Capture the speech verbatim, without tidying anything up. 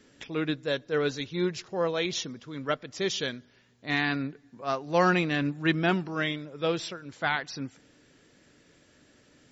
concluded that there was a huge correlation between repetition and uh, learning and remembering those certain facts and